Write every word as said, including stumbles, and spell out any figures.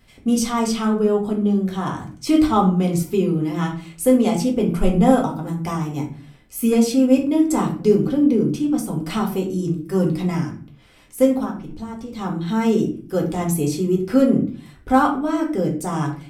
มีชายชาวเวลคนหนึ่งค่ะชื่อทอมเมนส์ฟิลด์นะคะซึ่งมีอาชีพเป็นเทรนเนอร์ออกกำลังกายเนี่ยเสียชีวิตเนื่องจากดื่มเครื่องดื่มที่ผสมคาเฟอีนเกินขนาดซึ่งความผิดพลาดที่ทำให้เกิดการเสียชีวิตขึ้นเพราะว่าเกิดจาก